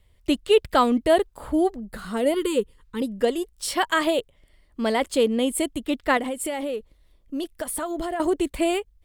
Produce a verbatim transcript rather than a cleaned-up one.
Ticket counter खूप घाणेरडे आणि गलिच्छ आहे. मला चेन्नईचे तिकीट काढायचे आहे, मी कसा उभा राहू तिथे?